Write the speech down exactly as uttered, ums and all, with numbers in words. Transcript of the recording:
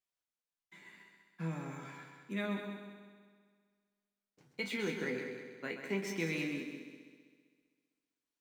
You know, it's really great. Like Thanksgiving